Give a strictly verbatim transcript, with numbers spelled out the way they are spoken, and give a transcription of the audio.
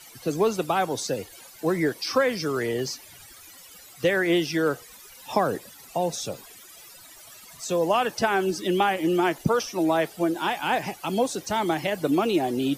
Because what does the Bible say? Where your treasure is, there is your heart also. So a lot of times in my in my personal life, when I, I, I most of the time I had the money I need,